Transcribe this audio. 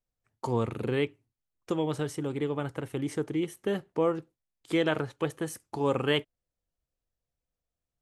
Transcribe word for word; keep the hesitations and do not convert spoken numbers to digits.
Correcto. Vamos a ver si los griegos van a estar felices o tristes porque la respuesta es correcta.